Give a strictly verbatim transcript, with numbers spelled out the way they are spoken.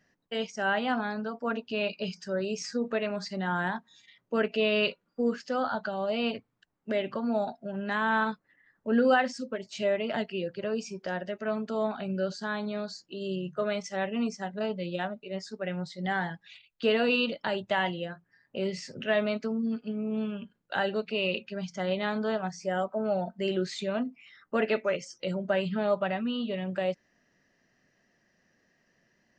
Te estaba llamando porque estoy súper emocionada, porque justo acabo de ver como una, un lugar súper chévere al que yo quiero visitar de pronto en dos años y comenzar a organizarlo desde ya. Me tiene súper emocionada. Quiero ir a Italia. Es realmente un, un- algo que, que me está llenando demasiado como de ilusión, porque pues es un país nuevo para mí. Yo nunca he